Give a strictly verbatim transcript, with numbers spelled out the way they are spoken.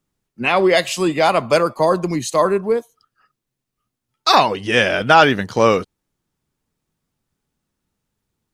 now we actually got a better card than we started with? Oh, yeah, not even close.